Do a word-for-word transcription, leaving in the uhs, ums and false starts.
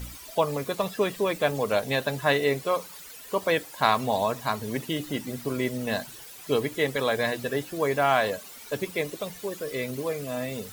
คนมันก็ต้องช่วยช่วยกันหมดอ่ะเนี่ยทางไทยเองก็ก็ไปถามหมอถามถึงวิธีฉีดอินซูลินเนี่ยเกิดพี่เกณฑ์เป็นอะไรนะจะได้ช่วยได้อ่ะแต่พี่เกณฑ์ก็ต้องช่วยตัวเองด้วยไง